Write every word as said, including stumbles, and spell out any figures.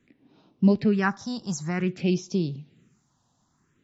Motoyaki is very tasty.